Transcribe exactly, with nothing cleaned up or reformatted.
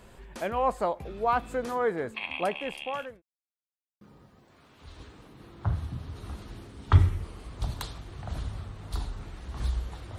And also, lots of noises, like this farting.